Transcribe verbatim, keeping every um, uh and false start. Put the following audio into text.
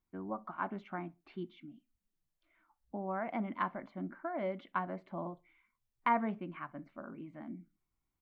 So what God was trying to teach me. Or in an effort to encourage, I was told everything happens for a reason.